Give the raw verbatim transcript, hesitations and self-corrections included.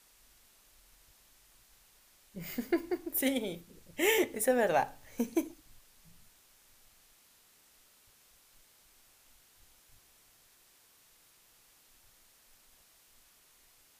Sí, eso es verdad.